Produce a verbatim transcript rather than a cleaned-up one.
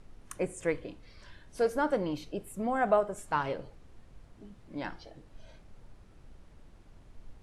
It's tricky. So it's not a niche. It's more about a style. Yeah.